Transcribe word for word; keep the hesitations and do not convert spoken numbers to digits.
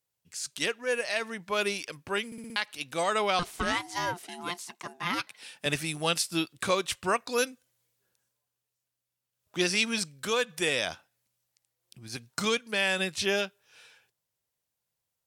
Get rid of everybody and bring back Edgardo Alfonso if he wants to come back. And if he wants to coach Brooklyn. Because he was good there. He was a good manager.